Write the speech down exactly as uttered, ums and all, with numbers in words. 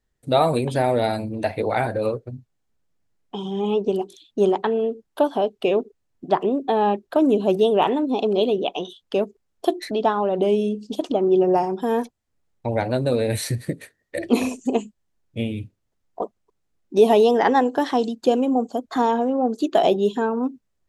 Đó, miễn sao là đạt hiệu quả là được. À, vậy là vậy là anh có thể kiểu rảnh, ờ, có nhiều thời gian rảnh lắm ha, em nghĩ là vậy. Kiểu thích đi đâu là đi, thích làm gì là làm ha. Không rảnh lắm đâu. Ừ. Vậy thời gian rảnh anh có hay đi chơi mấy môn thể thao hay mấy môn trí tuệ gì không?